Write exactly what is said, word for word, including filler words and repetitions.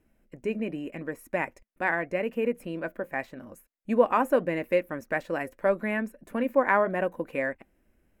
dignity, and respect by our dedicated team of professionals. You will also benefit from specialized programs, twenty-four hour medical care,